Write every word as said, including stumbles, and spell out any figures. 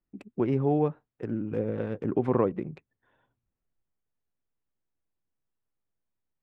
وايه هو الاوفر رايدنج.